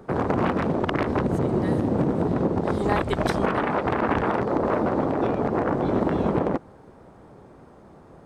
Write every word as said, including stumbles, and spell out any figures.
United Kingdom.